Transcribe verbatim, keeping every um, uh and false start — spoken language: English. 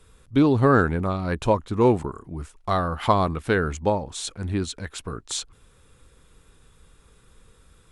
Bill Hearn and I talked it over with our Hahn Affairs boss and his experts.